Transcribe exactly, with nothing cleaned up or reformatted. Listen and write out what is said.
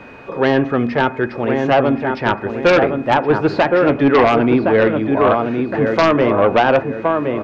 ran from chapter twenty-seven through chapter thirty. That was the section of Deuteronomy where you are confirming or ratifying